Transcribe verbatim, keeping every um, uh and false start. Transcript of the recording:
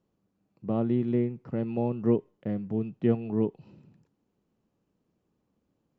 Bali Lane Claymore Road and Boon Tiong Road